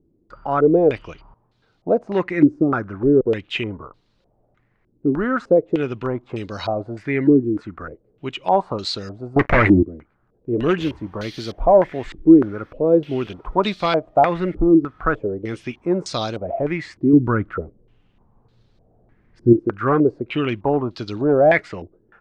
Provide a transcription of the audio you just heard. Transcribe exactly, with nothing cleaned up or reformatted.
automatically. Let's look inside the rear brake chamber. The rear section of the brake chamber houses the emergency brake, which also serves as the parking brake. The emergency brake is a powerful spring that applies more than twenty-five thousand pounds of pressure against the inside of a heavy steel brake drum. Since the drum is securely bolted to the rear axle,